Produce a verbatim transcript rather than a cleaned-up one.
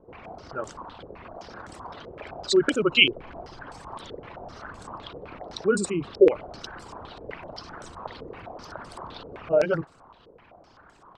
No. So we picked up a key. What is this key for? Uh, I got